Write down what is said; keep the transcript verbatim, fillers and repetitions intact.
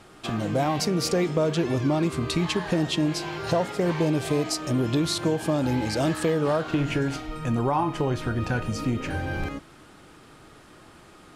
They're balancing the state budget with money from teacher pensions, health care benefits, and reduced school funding is unfair to our teachers and the wrong choice for Kentucky's future.